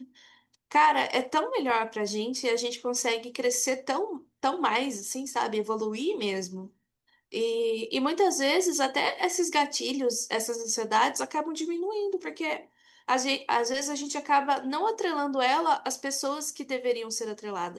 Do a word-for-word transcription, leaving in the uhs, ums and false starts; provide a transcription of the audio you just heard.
Cara, é tão melhor pra gente e a gente consegue crescer tão, tão mais, assim, sabe? Evoluir mesmo. E, e muitas vezes até esses gatilhos, essas ansiedades acabam diminuindo, porque a gen- às vezes a gente acaba não atrelando ela às pessoas que deveriam ser atreladas.